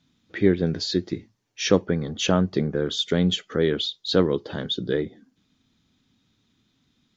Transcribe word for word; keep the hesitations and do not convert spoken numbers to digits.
appeared in the city, shopping and chanting their strange prayers several times a day.